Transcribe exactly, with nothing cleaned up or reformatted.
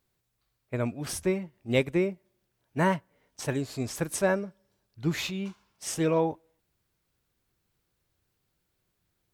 Jenom ústy? Někdy? Ne, celým svým srdcem, duší, silou.